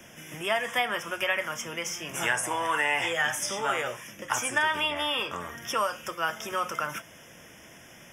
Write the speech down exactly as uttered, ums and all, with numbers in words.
リアルタイムで届けられるのが嬉しいね。いやそうね。いやそうよ。ちなみに、うん、今日とか昨日とかの